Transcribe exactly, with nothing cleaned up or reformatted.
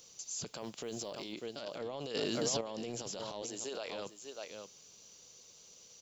circumference or uh, around the, the surroundings of the house? Is it like a